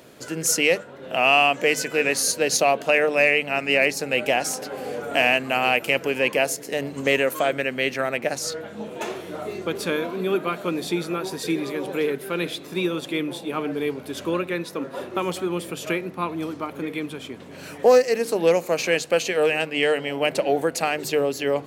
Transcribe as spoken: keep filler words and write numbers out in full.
Didn't see it. Uh, basically, they they saw a player laying on the ice and they guessed. And uh, I can't believe they guessed and made it a five-minute major on a guess. But uh, when you look back on the season, that's the series against Braehead finished. Three of those games you haven't been able to score against them. That must be the most frustrating part when you look back on the games this year. Well, it is a little frustrating, especially early on in the year. I mean, we went to overtime zero zero.